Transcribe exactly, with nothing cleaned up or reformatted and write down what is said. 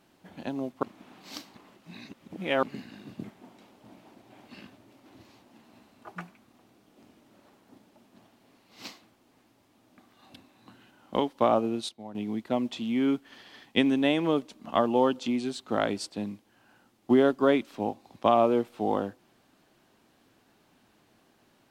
and we'll, yeah. Oh, Father, this morning we come to you in the name of our Lord Jesus Christ, and we are grateful, Father, for